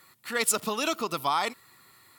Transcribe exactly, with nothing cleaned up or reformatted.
creates a political divide.